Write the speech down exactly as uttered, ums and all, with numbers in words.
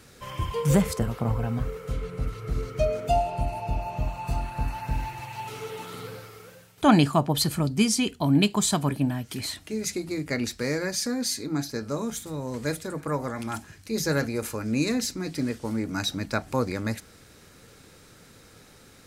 Δεύτερο πρόγραμμα. Τον ήχο απόψε φροντίζει ο Νίκος Σαβοργινάκης. Κυρίες και κύριοι, καλησπέρα σας. Είμαστε εδώ στο δεύτερο πρόγραμμα της ραδιοφωνίας με την εκπομπή μας με τα πόδια μέχρι